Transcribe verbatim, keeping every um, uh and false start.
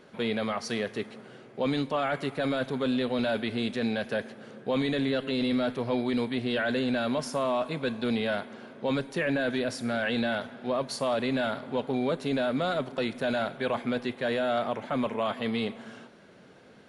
بين معصيتك، ومن طاعتك ما تبلغنا به جنتك، ومن اليقين ما تهون به علينا مصائب الدنيا، ومتعنا بأسماعنا وأبصارنا وقوتنا ما أبقيتنا برحمتك يا أرحم الراحمين.